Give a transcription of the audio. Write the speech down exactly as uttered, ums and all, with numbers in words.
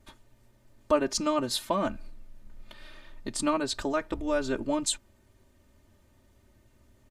but it's not as fun. It's not as collectible as it once